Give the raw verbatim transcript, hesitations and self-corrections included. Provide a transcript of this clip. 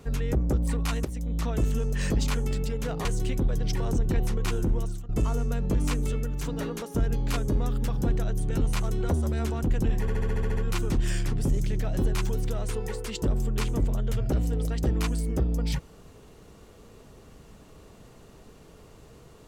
Dein Leben wird zum einzigen Coinflip. Ich könnte dir ne Ass kicken bei den Sparsamkeitsmitteln. Du hast von allem ein bisschen, zumindest von allem, was einen krank macht. Mach weiter, als wäre es anders, aber erwart keine Hilfe. Du bist ekliger als ein Furzglas und musst dich davon nicht mal vor anderen öffnen. Es reicht dein Husten und man